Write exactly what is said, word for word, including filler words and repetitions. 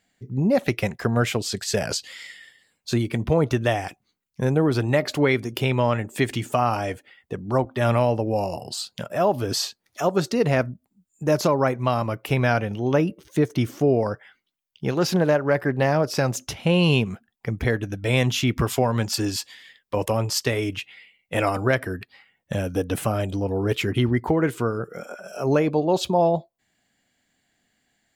significant commercial success. So you can point to that. And then there was a next wave that came on in fifty-five that broke down all the walls. Now, Elvis, Elvis did have That's All Right Mama, came out in late fifty-four. You listen to that record now, it sounds tame compared to the Banshee performances, both on stage and on record, uh, that defined Little Richard. He recorded for a label, a little small